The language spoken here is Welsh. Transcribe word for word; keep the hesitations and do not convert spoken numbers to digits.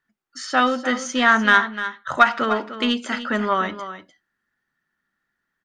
Psewdocyanna, chwedl, di-tecwyn Lloyd.